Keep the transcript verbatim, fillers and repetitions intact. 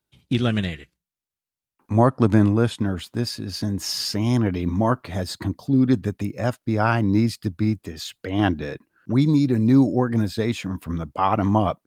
eliminated. Mark Levin listeners, this is insanity. Mark has concluded that the F B I needs to be disbanded. We need a new organization from the bottom up.